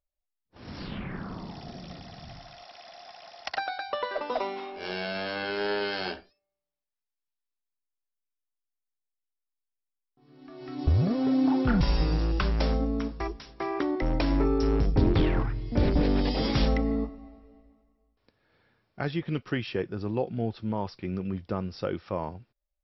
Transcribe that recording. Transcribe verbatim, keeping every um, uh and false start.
As you can appreciate, there's a lot more to masking than we've done so far.